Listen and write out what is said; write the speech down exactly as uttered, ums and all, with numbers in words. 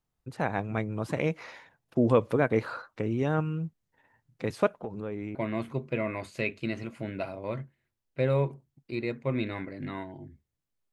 Trả hàng mành nó sẽ phù hợp với cả cái cái um, cái suất của người. Conozco, pero no sé quién es el fundador. Pero iré por mi nombre, no.